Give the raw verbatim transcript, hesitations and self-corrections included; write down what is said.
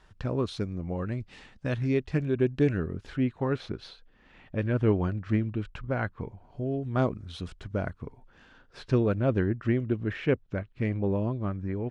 tell us in the morning that he attended a dinner of three courses. Another one dreamed of tobacco, whole mountains of tobacco. Still another dreamed of a ship that came along on the